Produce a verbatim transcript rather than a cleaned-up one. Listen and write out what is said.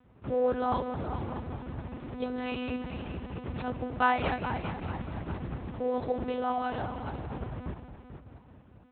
กูลองยังไงถ้ากูไปกูคงไม่รอด